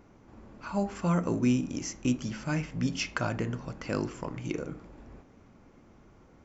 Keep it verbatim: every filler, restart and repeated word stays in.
How Far away IS eighty five Beach Garden Hotel from here